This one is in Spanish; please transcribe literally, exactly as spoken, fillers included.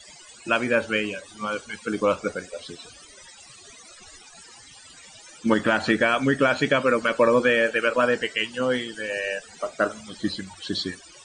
La vida es bella, es una de mis películas preferidas, sí, sí. Muy clásica, muy clásica, pero me acuerdo de, de verla de pequeño y de impactarme muchísimo, sí, sí.